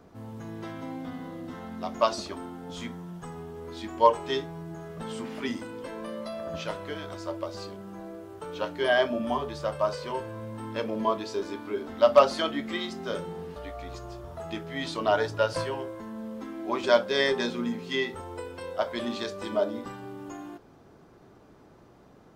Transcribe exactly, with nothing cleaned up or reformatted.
La passion, supporter, souffrir. Chacun a sa passion. Chacun a un moment de sa passion, un moment de ses épreuves. La passion du Christ, du Christ, depuis son arrestation au jardin des Oliviers appelé Gethsémani,